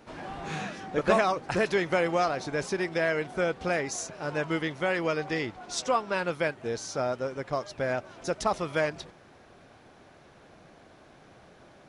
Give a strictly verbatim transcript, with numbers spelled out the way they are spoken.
But they are, they're doing very well, actually. They're sitting there in third place, and they're moving very well indeed. Strongman event, this, uh, the, the Cox pair. It's a tough event.